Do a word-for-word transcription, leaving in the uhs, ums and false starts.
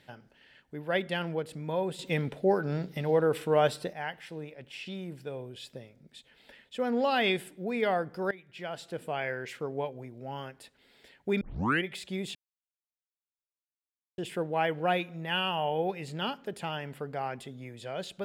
Um, we write down what's most important in order for us to actually achieve those things. So in life, we are great justifiers for what we want. We make great excuses for why right now is not the time for God to use us, but